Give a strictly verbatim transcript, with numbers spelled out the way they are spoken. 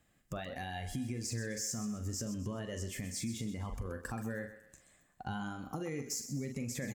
but uh, he gives her some of his own blood as a transfusion to help her recover. Um, other weird things start